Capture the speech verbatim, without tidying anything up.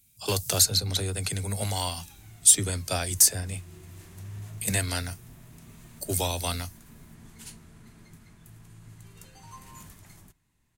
aloittaa sen semmoisen jotenkin niin kuin omaa syvempää itseäni enemmän kuvaavan